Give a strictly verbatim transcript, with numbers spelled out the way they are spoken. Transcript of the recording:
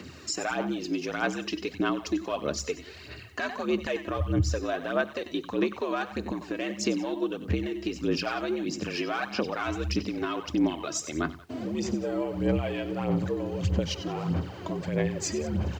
saradnje između različitih naučnih oblasti. Kako vi taj problem sagledavate i koliko ovakve konferencije mogu doprineti izbližavanju istraživača u različitim naučnim oblastima? Mislim da je ovo bila jedna vrlo uspešna konferencija